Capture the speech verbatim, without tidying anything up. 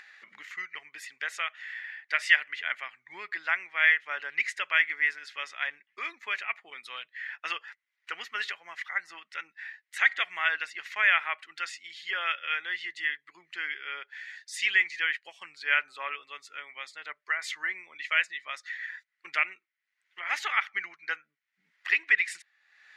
gefühlt noch ein bisschen besser. Das hier hat mich einfach nur gelangweilt, weil da nichts dabei gewesen ist, was einen irgendwo hätte abholen sollen. Also, da muss man sich doch auch mal fragen, so, dann zeigt doch mal, dass ihr Feuer habt und dass ihr hier, äh, ne, hier die berühmte äh, Ceiling, die da durchbrochen werden soll und sonst irgendwas, ne, der Brass Ring und ich weiß nicht was. Und dann, du hast doch acht Minuten, dann bring wenigstens